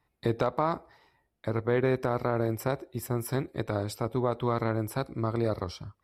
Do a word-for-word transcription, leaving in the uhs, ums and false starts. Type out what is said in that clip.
Etapa herbeheretarrarentzat izan zen eta estatubatuarrarentzat maglia arrosa.